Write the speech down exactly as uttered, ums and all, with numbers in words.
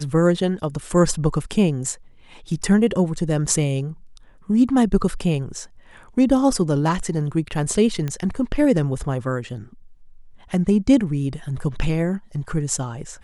version of the first book of Kings, he turned it over to them saying, "Read my book of Kings. Read also the Latin and Greek translations and compare them with my version." And they did read and compare and criticize.